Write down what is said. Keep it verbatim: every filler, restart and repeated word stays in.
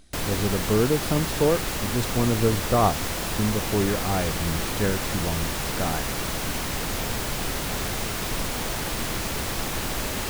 Was it a bird of some sort, or just one of those dots seen before your eyes when you stare too long at the sky?